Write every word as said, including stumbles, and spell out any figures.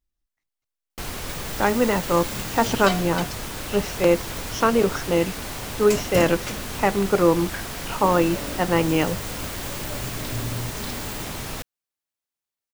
Dauwynebog, Cellraniad, Ruffydd, Llanuwchlyn, Dwy Ffurf, Cefn Grwm, Rhoi, Efengyl.